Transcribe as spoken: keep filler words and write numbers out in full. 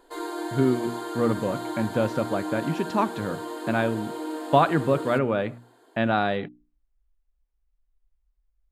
who wrote a book and does stuff like that. You should talk to her. And I bought your book right away, and I